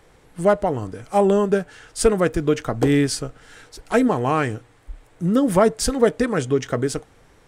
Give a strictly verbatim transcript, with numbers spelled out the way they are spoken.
vai para a Lander. A Lander, você não vai ter dor de cabeça. A Himalaia, não vai, você não vai ter mais dor de cabeça